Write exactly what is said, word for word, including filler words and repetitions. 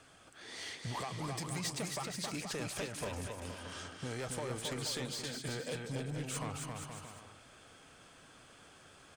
i programmet, men det vidste jeg faktisk ikke, da jeg faldt for ham. Jeg får jo tilsendt alt muligt fra